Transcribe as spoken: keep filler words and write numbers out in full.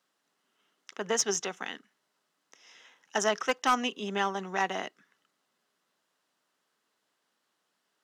But this was different. As I clicked on the email and read it,